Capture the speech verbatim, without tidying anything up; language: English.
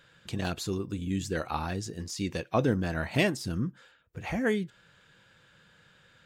can absolutely use their eyes and see that other men are handsome, but Harry